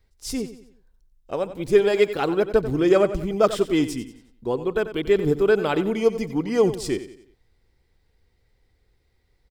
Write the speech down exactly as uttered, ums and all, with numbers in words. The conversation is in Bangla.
ছি, আমার পিঠের ব্যাগে কারুর একটা ভুলে যাওয়া টিফিন বাক্স পেয়েছি। গন্ধটা পেটের ভেতরের নাড়িভুড়ি অবধি গুলিয়ে উঠছে।